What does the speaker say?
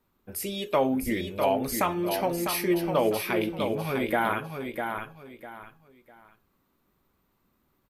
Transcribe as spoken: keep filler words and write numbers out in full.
知道元朗深涌村路係點去㗎